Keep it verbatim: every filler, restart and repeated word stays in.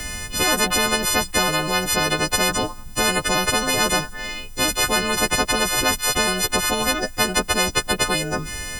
The other gentlemen sat down on one side of the table, Bonaparte on the other, each one with a couple of flat stones before him and the plate between them.